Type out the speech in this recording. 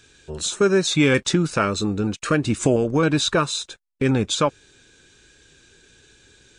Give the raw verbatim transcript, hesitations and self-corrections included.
for this year two thousand twenty-four were discussed in its op